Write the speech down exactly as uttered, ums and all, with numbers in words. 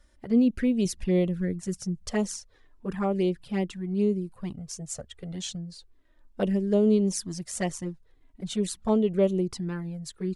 At any previous period of her existence, Tess would hardly have cared to renew the acquaintance in such conditions, but her loneliness was excessive, and she responded readily to Marian's greeting.